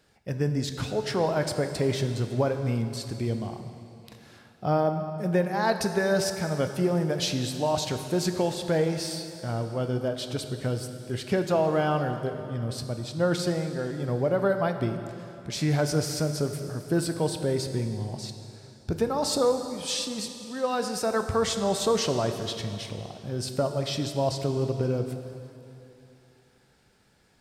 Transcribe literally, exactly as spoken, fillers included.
and then these cultural expectations of what it means to be a mom. Um, and then add to this kind of a feeling that she's lost her physical space, uh, whether that's just because there's kids all around or you know somebody's nursing or you know whatever it might be. But she has this sense of her physical space being lost. But then also she realizes that her personal social life has changed a lot. It has felt like she's lost a little bit of